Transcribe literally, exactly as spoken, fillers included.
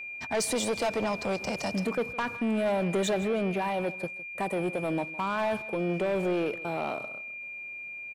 Arsye që do t'japin autoritetet. Duket pak një deja vu e ngjajeve të katër viteve më parë, kur ndodhi uh,